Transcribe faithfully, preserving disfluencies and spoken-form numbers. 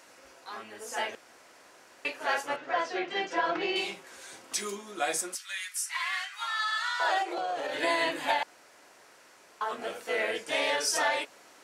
On the second class, my professor did tell me two license plates and one wooden head. On the third day of psych,